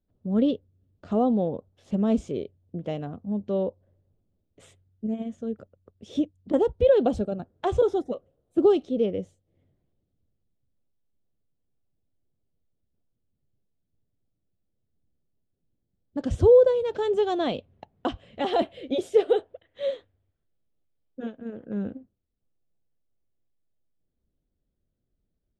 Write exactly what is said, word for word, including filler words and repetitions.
森、川も狭いし、みたいな、本当すね、そういうか、ひ、だだっ広い場所がない。あ、そうそうそう。すごい綺麗です。なんか壮大な感じがない。あ、あ一緒。うんうんうん。